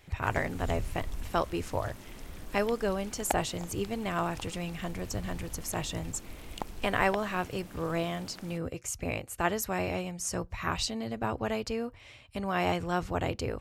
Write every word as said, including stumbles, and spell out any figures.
pattern that I've fe- felt before. I will go into sessions, even now after doing hundreds and hundreds of sessions, and I will have a brand new experience. That is why I am so passionate about what I do and why I love what I do.